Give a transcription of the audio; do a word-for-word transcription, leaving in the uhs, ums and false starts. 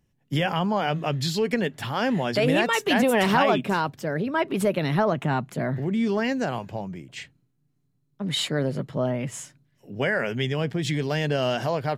Yeah, I'm I'm, I'm just looking at time-wise. I mean, he might be doing a tight. helicopter. He might be taking a helicopter. Where do you land that on Palm Beach? I'm sure there's a place. Where? I mean, the only place you could land a helicopter